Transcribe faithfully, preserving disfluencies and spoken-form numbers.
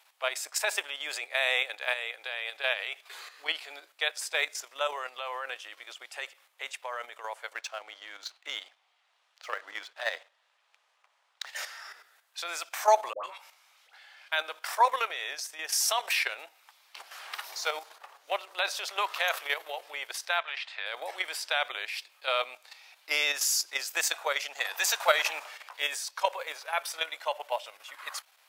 by successively using A and A and A and A, we can get states of lower and lower energy because we take H bar omega off every time we use E. Sorry, we use A. So there's a problem, and the problem is the assumption. So what, let's just look carefully at what we've established here. What we've established um, is, is this equation here. This equation is, copper, is absolutely copper bottomed. It's